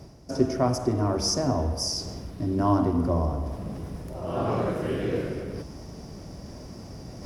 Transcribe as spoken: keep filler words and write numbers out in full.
to trust in ourselves and not in God. Amen.